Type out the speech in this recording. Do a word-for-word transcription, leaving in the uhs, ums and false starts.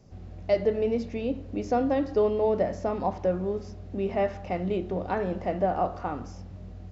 at the ministry we sometimes don't know that some of the rules we have can lead to unintended outcomes